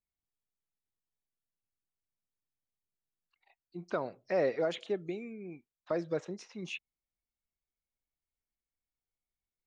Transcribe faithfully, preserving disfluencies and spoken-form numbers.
Então, é, eu acho que é bem, faz bastante sentido.